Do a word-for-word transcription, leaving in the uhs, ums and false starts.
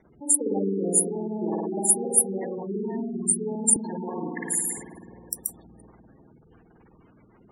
Desde la creación de la clase se denominan funciones armónicas.